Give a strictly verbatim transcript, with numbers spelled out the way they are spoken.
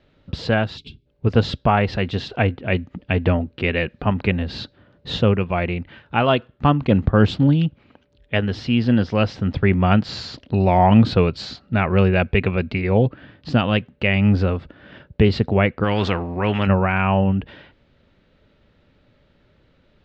obsessed with a spice. I just, I, I, I don't get it. Pumpkin is so dividing. I like pumpkin personally, and the season is less than three months long, so it's not really that big of a deal. It's not like gangs of basic white girls are roaming around